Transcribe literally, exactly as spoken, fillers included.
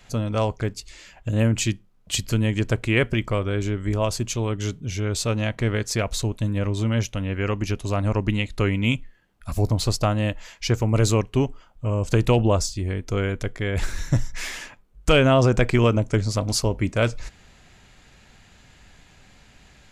to nedal, keď, ja neviem, či, či to niekde taký je príklad, že vyhlási človek, že, že sa nejaké veci absolútne nerozumie, že to nevie robiť, že to za ňo robí niekto iný a potom sa stane šéfom rezortu uh, v tejto oblasti, hej, to je také, to je naozaj taký led, na ktorý som sa musel pýtať.